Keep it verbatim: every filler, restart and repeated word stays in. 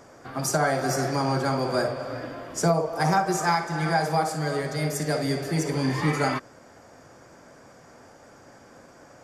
I'm sorry if this is mumbo jumbo, but so I have this act, and you guys watched him earlier, James C W. Please give him a huge round.